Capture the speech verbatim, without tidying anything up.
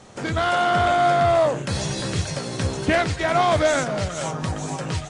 No! Can't get over!